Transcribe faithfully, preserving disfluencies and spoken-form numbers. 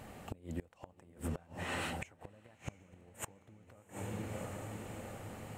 négy-öt-hat évben. És a kollégák nagyon jól fordultak.